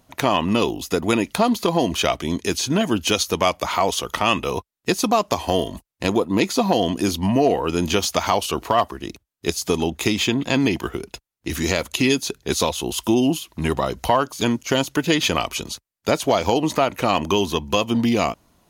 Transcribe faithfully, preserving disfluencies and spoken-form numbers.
com knows that when it comes to home shopping, it's never just about the house or condo. It's about the home. And what makes a home is more than just the house or property. It's the location and neighborhood. If you have kids, it's also schools, nearby parks, and transportation options. That's why Homes dot com goes above and beyond.